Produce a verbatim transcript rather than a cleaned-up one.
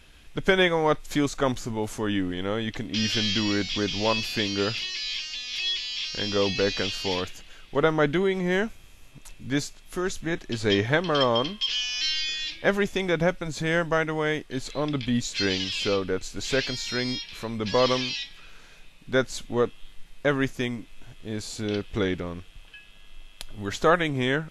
depending on what feels comfortable for you, you know. You can even do it with one finger and go back and forth. What am I doing here? This first bit is a hammer on. Everything that happens here, by the way, is on the B string. So that's the second string from the bottom. That's what everything is uh, played on. We're starting here